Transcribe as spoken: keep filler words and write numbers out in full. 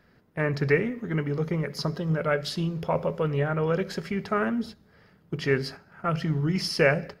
And today we're going to be looking at something that I've seen pop up on the analytics a few times, which is how to reset